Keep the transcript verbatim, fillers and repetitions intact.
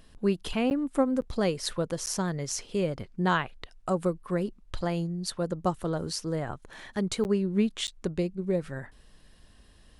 We came from the place where the sun is hid at night, over great plains where the buffaloes live, until we reached the big river.